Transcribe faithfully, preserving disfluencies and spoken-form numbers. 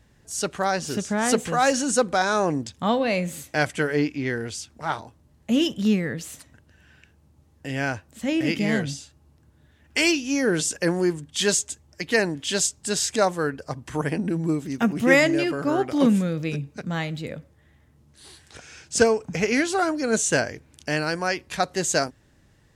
Surprises. Surprises. Surprises abound. Always. After eight years. Wow. Eight years. Yeah. Say it eight again. Years. Eight years, and we've just, again, just discovered a brand new movie that a we brand had never new Goldblum movie, mind you. So here's what I'm going to say, and I might cut this out.